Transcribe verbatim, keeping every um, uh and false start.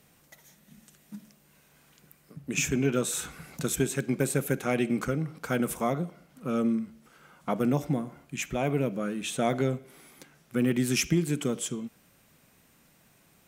Ich finde, dass, dass wir es hätten besser verteidigen können, keine Frage. Ähm, aber nochmal, ich bleibe dabei. Ich sage, wenn er diese Spielsituation